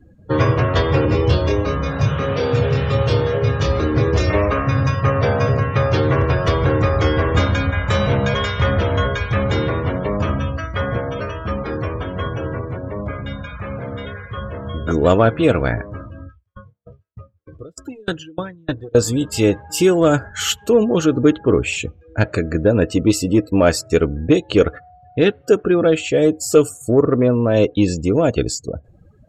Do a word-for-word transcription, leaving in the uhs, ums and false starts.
Глава первая. Простые отжимания для развития тела, что может быть проще? А когда на тебе сидит мастер Беккер, это превращается в форменное издевательство.